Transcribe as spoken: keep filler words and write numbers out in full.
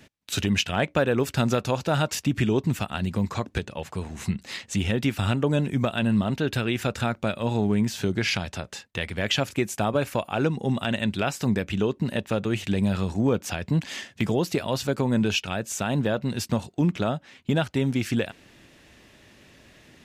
Zu dem Streik bei der Lufthansa-Tochter hat die Pilotenvereinigung Cockpit aufgerufen. Sie hält die Verhandlungen über einen Manteltarifvertrag bei Eurowings für gescheitert. Der Gewerkschaft geht es dabei vor allem um eine Entlastung der Piloten, etwa durch längere Ruhezeiten. Wie groß die Auswirkungen des Streits sein werden, ist noch unklar, je nachdem wie viele